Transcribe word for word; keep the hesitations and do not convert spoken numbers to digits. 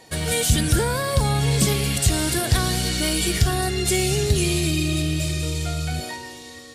你选择忘记这段爱被遗憾定义。